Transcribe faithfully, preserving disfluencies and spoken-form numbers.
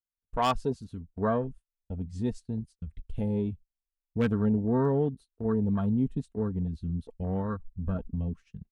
processes of growth, of existence, of decay, whether in worlds or in the minutest organisms, are but motion.